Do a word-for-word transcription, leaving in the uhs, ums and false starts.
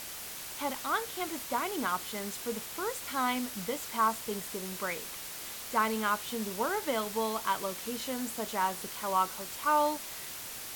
had on-campus dining options for the first time this past Thanksgiving break. Dining options were available at locations such as the Kellogg Hotel,